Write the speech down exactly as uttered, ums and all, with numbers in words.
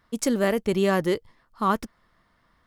நீச்சல் வேற தெரியாது. ஆத்து